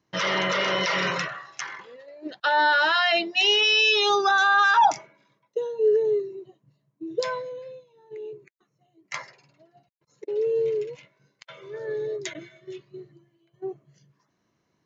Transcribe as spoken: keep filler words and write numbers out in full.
I need love.